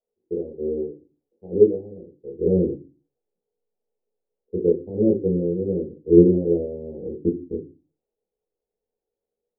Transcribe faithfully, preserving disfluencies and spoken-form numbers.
그런 그 자료가 하나 있거든. 그래서 밤에 보면은 우리나라 오피스